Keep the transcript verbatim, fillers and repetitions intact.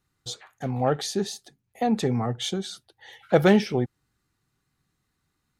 A Marxist, anti-Marxist, eventually